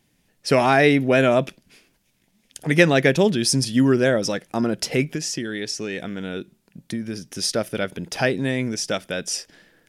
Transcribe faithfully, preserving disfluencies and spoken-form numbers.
So I went up, and again, like I told you, since you were there, I was like, I'm going to take this seriously. I'm going to do this, the stuff that I've been tightening, the stuff that's